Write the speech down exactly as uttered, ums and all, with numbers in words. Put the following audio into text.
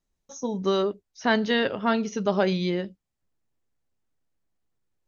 nasıldı? Sence hangisi daha iyi?